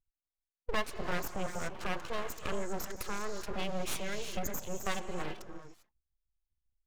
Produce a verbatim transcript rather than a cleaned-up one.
That's the Boss Man Blog podcast. I'm your host, Tom, and today we're sharing business inside of the night.